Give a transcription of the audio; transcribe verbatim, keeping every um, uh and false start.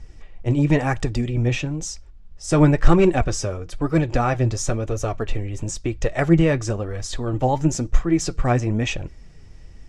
and even active duty missions. So in the coming episodes, we're going to dive into some of those opportunities and speak to everyday auxiliarists who are involved in some pretty surprising missions.